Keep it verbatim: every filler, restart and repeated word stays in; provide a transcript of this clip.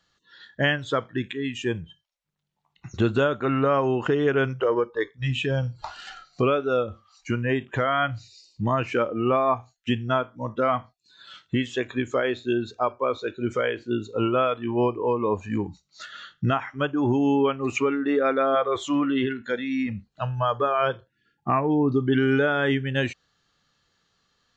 and supplications. Jazakallahu khairan to our technician, Brother Junaid Khan, MashaAllah, Jinnat Mota. His sacrifices, Appa sacrifices, Allah reward all of you. Nahmaduhu wa nusalli ala rasulihil kareem. Amma ba'd. A'udhu billahi minash